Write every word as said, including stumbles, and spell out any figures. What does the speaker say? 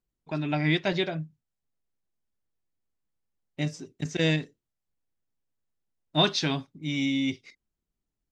Cuando las gaviotas lloran. Es, ese ocho y